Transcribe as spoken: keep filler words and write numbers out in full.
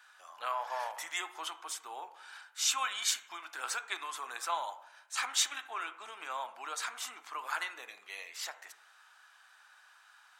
어허. 드디어 고속버스도 시월 이십구일부터 여섯 개 노선에서 삼십 일권을 끊으면 무려 삼십육 퍼센트가 할인되는 게 시작됐어요.